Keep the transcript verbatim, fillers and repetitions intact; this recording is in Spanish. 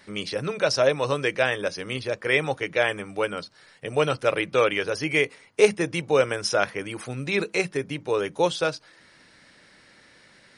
Semillas. Nunca sabemos dónde caen las semillas, creemos que caen en buenos, en buenos territorios. Así que este tipo de mensaje, difundir este tipo de cosas,